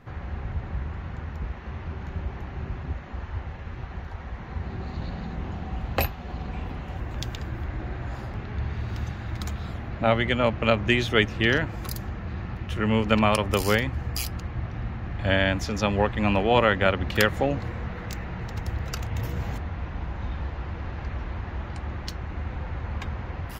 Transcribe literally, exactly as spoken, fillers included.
Now we're gonna open up these right here to remove them out of the way. And since I'm working on the water, I gotta be careful.